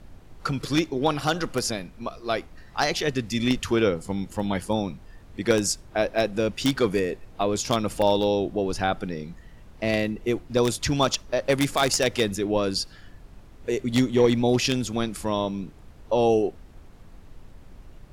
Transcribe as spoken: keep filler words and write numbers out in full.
complete one hundred percent. Like, I actually had to delete Twitter from, from my phone because at, at the peak of it, I was trying to follow what was happening. And it there was too much. Every five seconds, it was, it, you, your emotions went from, oh,